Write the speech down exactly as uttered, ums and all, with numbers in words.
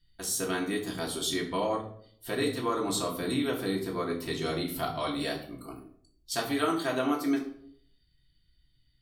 دسته‌بندی تخصصی بار، فریت بار مسافری و فریت بار تجاری فعالیت میکنه. سفیران خدماتی مثل